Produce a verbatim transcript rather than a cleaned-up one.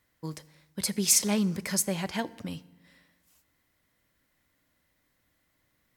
were to be slain because they had helped me.